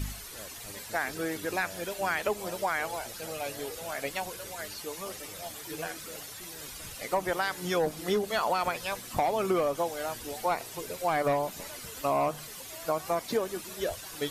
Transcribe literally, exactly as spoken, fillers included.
Cả người Việt Nam, người nước ngoài, đông người nước ngoài không ạ? Server này nhiều nước ngoài đánh nhau với nước ngoài sướng hơn đánh nhau với Việt Nam. Cái con Việt Nam nhiều mưu mẹo ma mạnh nhá, khó mà lừa con Việt Nam xuống các bạn. Hội nước ngoài nó nó nó nó chưa có nhiều kinh nghiệm. Mình